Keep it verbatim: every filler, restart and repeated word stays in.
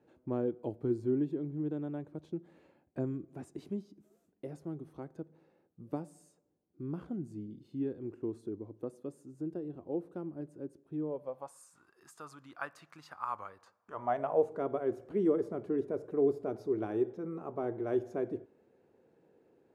mal auch persönlich irgendwie miteinander quatschen. Ähm, was ich mich erstmal gefragt habe, was machen Sie hier im Kloster überhaupt? Was, was sind da Ihre Aufgaben als, als Prior? Was ist da so die alltägliche Arbeit? Ja, meine Aufgabe als Prior ist natürlich, das Kloster zu leiten, aber gleichzeitig